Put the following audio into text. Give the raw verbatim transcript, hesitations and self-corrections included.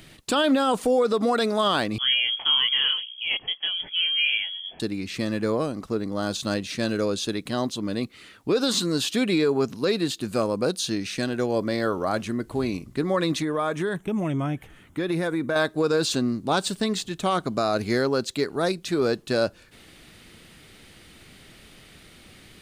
Time now for the Morning Line. City of Shenandoah, including last night's Shenandoah City Council meeting. With us in the studio with latest developments is Shenandoah Mayor Roger McQueen. Good morning to you, Roger. Good morning, Mike. Good to have you back with us, and lots of things to talk about here. Let's get right to it. Uh,